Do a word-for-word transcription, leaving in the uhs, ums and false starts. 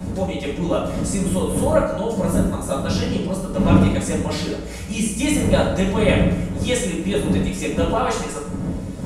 Помните, было семьсот сорок, но в процентном соотношении просто добавьте ко всем машинам. И здесь, ребят, ДПМ, если без вот этих всех добавочных